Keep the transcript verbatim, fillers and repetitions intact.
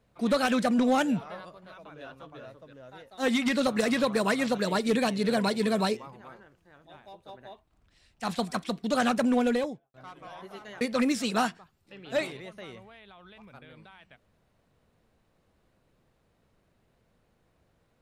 กูต้องการดูจำนวนเออยืนยืนตัวศพเหลือยืนศพเหลือไว้ยืนศพเหลือไว้ยืนด้วยกันยืนด้วยกันไว้ยืนด้วยกันไว้จับศพจับศพกูต้องการนับจำนวนเร็วๆตรงนี้มีสี่ป่ะเฮ้ยเราเล่นเหมือนเดิมได้แต่